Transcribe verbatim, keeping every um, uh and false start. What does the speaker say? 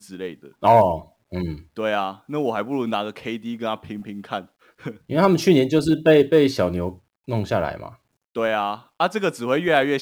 之类的。哦，嗯，对啊，那我还不如拿个 K D 跟他拼拼看。因为他们去年就是被被小牛弄下来嘛。对啊，啊，这个只会越来越